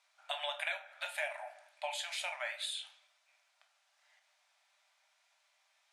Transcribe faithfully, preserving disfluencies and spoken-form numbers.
amb la Creu de Ferro pels seus serveis.